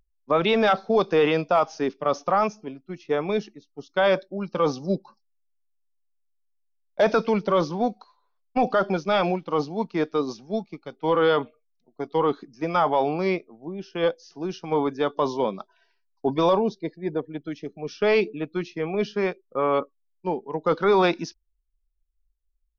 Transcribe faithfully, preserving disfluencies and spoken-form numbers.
Во время охоты и ориентации в пространстве летучая мышь испускает ультразвук. Этот ультразвук, ну, как мы знаем, ультразвуки – это звуки, которые, у которых длина волны выше слышимого диапазона. У белорусских видов летучих мышей летучие мыши, э, ну, рукокрылые